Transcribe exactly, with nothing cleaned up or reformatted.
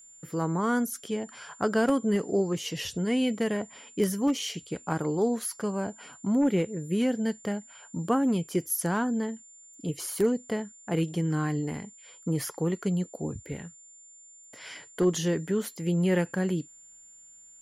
фламандские, огородные овощи Шнейдера, извозчики Орловского, море Вернета, баня Тициана. И все это оригинальное, нисколько не копия. Тот же бюст Венеры Калипсо,